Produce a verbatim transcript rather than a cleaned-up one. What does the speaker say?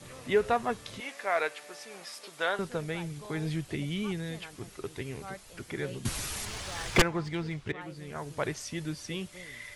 E eu tava aqui, cara, tipo assim, estudando também coisas de U T I, né? Tipo, eu tenho. tô, tô querendo. Querendo conseguir uns empregos em algo parecido, assim.